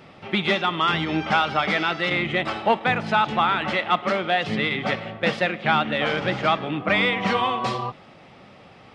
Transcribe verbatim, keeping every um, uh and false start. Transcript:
Pige da mai un casa che nadege, o per sa pace a prove sege, per cercare ove c'ha buon pregio.